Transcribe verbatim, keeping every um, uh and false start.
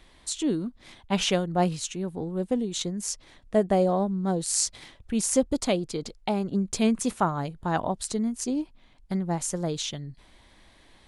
It's true, as shown by history of all revolutions, that they are most precipitated and intensified by obstinacy and vacillation.